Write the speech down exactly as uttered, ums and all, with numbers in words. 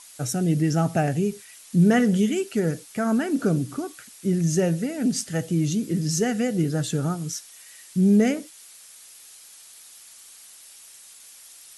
personne est désemparée, malgré que, quand même, comme couple, ils avaient une stratégie, ils avaient des assurances, mais